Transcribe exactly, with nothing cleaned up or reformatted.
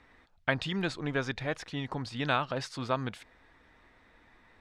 Ein Team des Universitätsklinikums Jena reist zusammen mit